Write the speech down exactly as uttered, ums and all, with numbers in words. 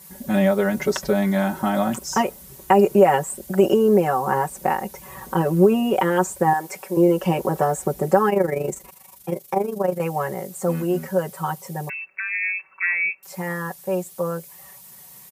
Any other interesting uh, highlights? I, I, yes, the email aspect. Uh, we asked them to communicate with us with the diaries in any way they wanted. So mm-hmm. we could talk to them on chat, Facebook,